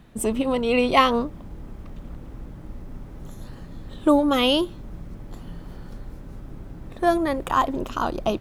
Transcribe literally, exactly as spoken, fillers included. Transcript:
ซื้อพิมพ์วันนี้หรือยังรู้ไหมเรื่องนั้นกลายเป็นข่าวใหญ่